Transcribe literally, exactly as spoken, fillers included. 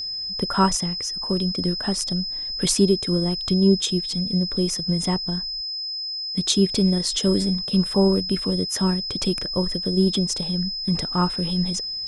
The Cossacks, according to their custom, proceeded to elect a new chieftain in the place of Mazeppa. The chieftain thus chosen came forward before the Tsar to take the oath of allegiance to him and to offer him his